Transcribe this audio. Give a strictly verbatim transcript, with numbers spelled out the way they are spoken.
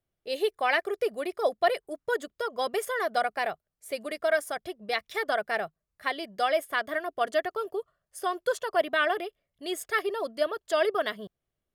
ଏହି କଳାକୃତିଗୁଡ଼ିକ ଉପରେ ଉପଯୁକ୍ତ ଗବେଷଣା ଦରକାର, ସେଗୁଡ଼ିକର ସଠିକ୍ ବ୍ୟାଖ୍ୟା ଦରକାର। ଖାଲି ଦଳେ ସାଧାରଣ ପର୍ଯ୍ୟଟକଙ୍କୁ ସନ୍ତୁଷ୍ଟ କରିବା ଆଳରେ ନିଷ୍ଠାହୀନ ଉଦ୍ୟମ ଚଳିବ ନାହିଁ।